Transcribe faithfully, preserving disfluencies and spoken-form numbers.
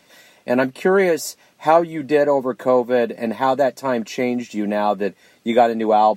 And I'm curious how you did over COVID and how that time changed you now that you got a new album.